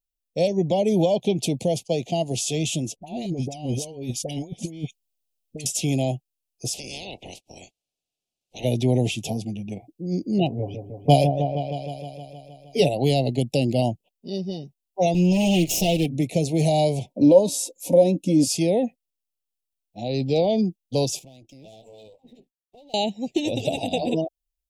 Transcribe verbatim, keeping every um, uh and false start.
Hey, everybody. Welcome to Press Play Conversations. I am Don, as always, and with me is Tina. This is Press Play. I got to do whatever she tells me to do. Not really. But, yeah, we have a good thing going. Mm-hmm. I'm really excited because we have Los Frankies here. How you doing? Los Frankies. Hola.